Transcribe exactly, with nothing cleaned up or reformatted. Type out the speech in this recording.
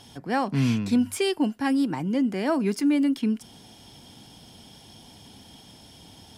고요. 음. 김치 곰팡이 맞는데요. 요즘에는 김치